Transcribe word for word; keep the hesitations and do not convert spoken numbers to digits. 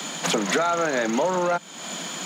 from driving a motorized